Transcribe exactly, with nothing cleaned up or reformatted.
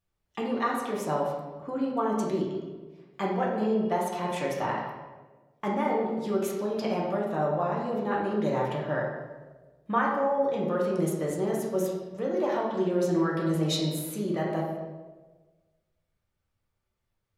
And you ask yourself, who do you want it to be? And what name best captures that? And then you explain to Aunt Bertha why you have not named it after her. My goal in birthing this business was really to help leaders and organizations see that the